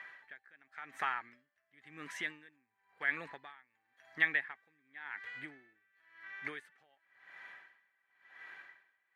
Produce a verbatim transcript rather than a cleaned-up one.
จากเขื่อนน้ำคานสามอยู่ที่เมืองเชียงเงินแขวงหลวงพระบางยังได้รับความยุ่งยากอยู่โดยเฉพาะ